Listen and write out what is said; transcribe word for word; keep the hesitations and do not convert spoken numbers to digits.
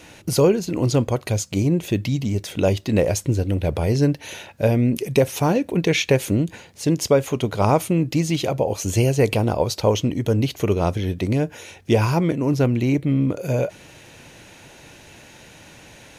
soll es in unserem Podcast gehen, für die, die jetzt vielleicht in der ersten Sendung dabei sind. Ähm, der Falk und der Steffen sind zwei Fotografen, die sich aber auch sehr, sehr gerne austauschen über nicht fotografische Dinge. Wir haben in unserem Leben äh,